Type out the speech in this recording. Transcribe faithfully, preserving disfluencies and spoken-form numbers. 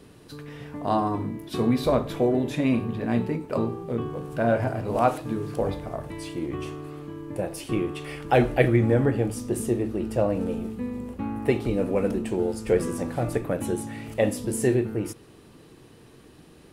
Um, so we saw a total change, and I think a, a, that had a lot to do with horsepower. It's huge. That's huge. I, I remember him specifically telling me, thinking of one of the tools, Choices and Consequences, and specifically